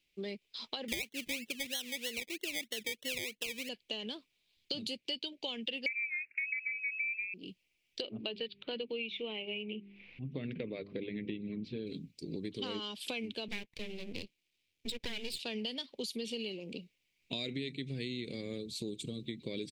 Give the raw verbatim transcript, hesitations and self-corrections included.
में। और बाकी प्रिंसिपल मैम ने बोला था कि अगर बजट थोड़ा ऊपर भी लगता है ना तो जितने तुम कॉन्ट्री कर तो बजट का तो कोई इशू आएगा ही नहीं। फंड का बात कर लेंगे डीन से, तो वो भी थोड़ा हाँ फंड का बात कर लेंगे, जो कॉलेज फंड है ना उसमें से ले लेंगे। और भी है कि भाई आ, सोच रहा हूँ कि कॉलेज